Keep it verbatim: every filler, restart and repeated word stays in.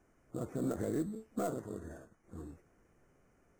ما تسمى كذب ما تكون هذا.